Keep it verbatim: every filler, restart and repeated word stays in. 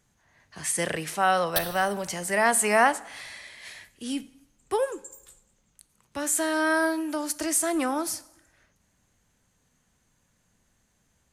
a ser rifado, ¿verdad? Muchas gracias. Y ¡pum! Pasan dos, tres años